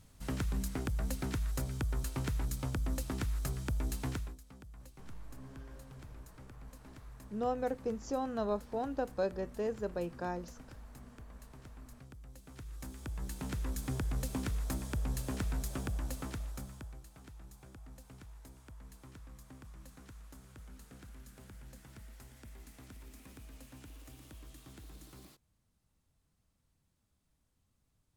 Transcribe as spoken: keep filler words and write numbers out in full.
номер пенсионного фонда пгт забайкальск.